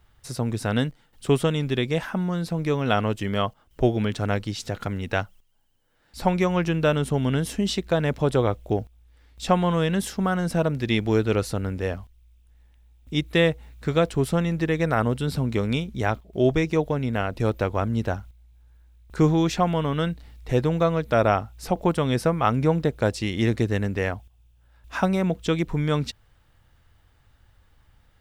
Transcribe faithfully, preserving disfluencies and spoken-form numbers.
선교사는 조선인들에게 한문 성경을 나눠주며 복음을 전하기 시작합니다. 성경을 준다는 소문은 순식간에 퍼져갔고 셔먼호에는 수많은 사람들이 모여들었었는데요. 이때 그가 조선인들에게 나눠준 성경이 약 오백여 권이나 되었다고 합니다. 그 후 셔먼호는 대동강을 따라 석고정에서 만경대까지 이르게 되는데요. 항해 목적이 분명치